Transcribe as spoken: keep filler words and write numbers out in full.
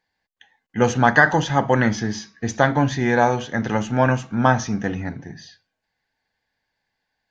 Los macacos japoneses están considerados entre los monos más inteligentes.